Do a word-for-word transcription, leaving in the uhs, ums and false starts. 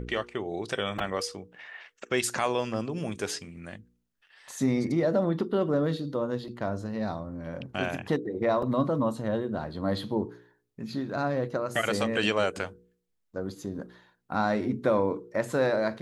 pior que o outro, é um negócio foi escalonando muito, assim, né? Sim, e era muito problemas de donas de casa real, né? É. Quer dizer, real não da nossa realidade, mas tipo, a gente, ai, aquela Qual era a sua cena predileta? da piscina. Ah, então, essa